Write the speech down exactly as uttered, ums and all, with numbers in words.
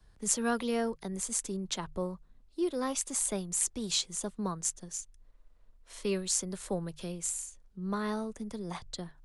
The Seraglio and the Sistine Chapel utilized the same species of monsters, fierce in the former case, mild in the latter.